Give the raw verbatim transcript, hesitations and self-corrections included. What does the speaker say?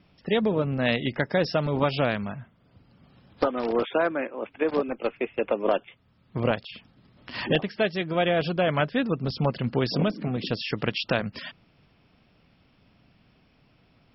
Востребованная и какая самая уважаемая? Самая уважаемая, востребованная профессия – это врач. Врач. Да. Это, кстати говоря, ожидаемый ответ. Вот мы смотрим по смс-кам, мы их сейчас еще прочитаем.